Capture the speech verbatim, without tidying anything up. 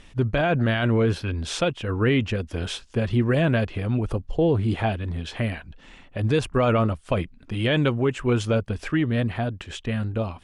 The bad man was in such a rage at this that he ran at him with a pole he had in his hand, and this brought on a fight, the end of which was that the three men had to stand off.